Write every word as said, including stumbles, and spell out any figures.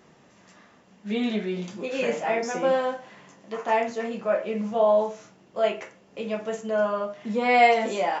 really really good friend, I would say. He is, I remember the times when he got involved like in your personal, yes, yeah.